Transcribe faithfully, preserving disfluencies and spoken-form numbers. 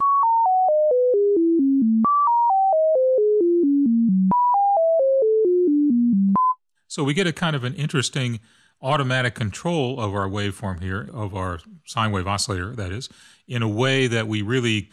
So we get a kind of an interesting automatic control of our waveform here, of our sine wave oscillator, that is, in a way that we really